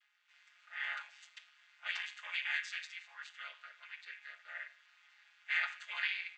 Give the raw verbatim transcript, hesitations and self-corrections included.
half. I used twenty-nine sixty-four stroke, but let me take that back. Half twenty